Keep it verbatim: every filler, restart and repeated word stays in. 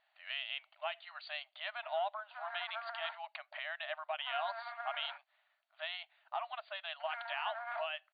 And, and like you were saying, given Auburn's remaining schedule compared to everybody else, I mean, they, I don't want to say they lucked out, but